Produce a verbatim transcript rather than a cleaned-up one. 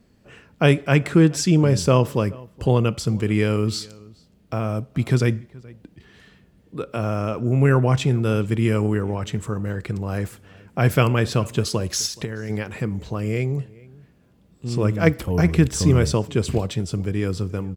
I I could see myself like pulling up some videos uh, because I uh, when we were watching the video we were watching for American Life, I found myself just like staring at him playing. So like I totally, I could totally. see myself just watching some videos of them